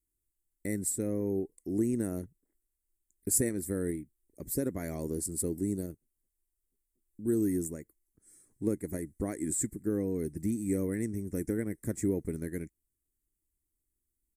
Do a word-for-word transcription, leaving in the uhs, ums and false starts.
And so Lena, Sam is very upset by all this, and so Lena really is like, look, if I brought you to Supergirl or the D E O or anything, like, they're going to cut you open and they're going to